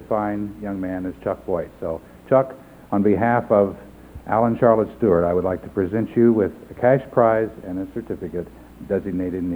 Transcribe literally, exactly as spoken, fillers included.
fine young man is Chuck Voigt. So, Chuck, on behalf of Alan Charlotte Stewart, I would like to present you with a cash prize and a certificate designated in the